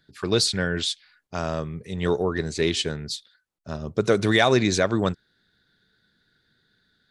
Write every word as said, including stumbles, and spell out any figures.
for listeners um, in your organizations. Uh, but the, the reality is everyone